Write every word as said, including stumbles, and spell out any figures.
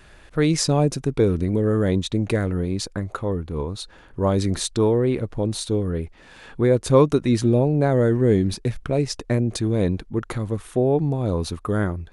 Three sides of the building were arranged in galleries and corridors, rising story upon story. We are told that these long narrow rooms, if placed end to end, would cover four miles of ground.